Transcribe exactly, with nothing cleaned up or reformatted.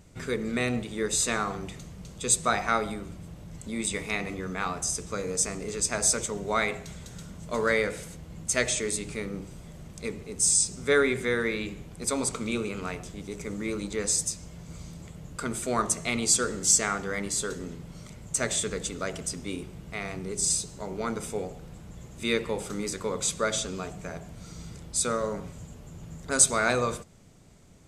could mend your sound just by how you use your hand and your mallets to play this, and it just has such a wide array of textures. You can, it, it's very, very, it's almost chameleon-like. It can really just conform to any certain sound or any certain texture that you'd like it to be, and it's a wonderful vehicle for musical expression like that. So that's why I love